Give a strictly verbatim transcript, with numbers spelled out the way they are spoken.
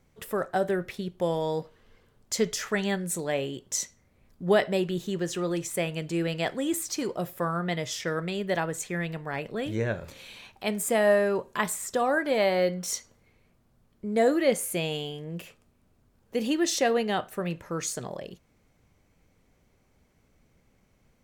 for other people to translate what maybe he was really saying and doing, at least to affirm and assure me that I was hearing him rightly. Yeah. And so I started noticing that he was showing up for me personally.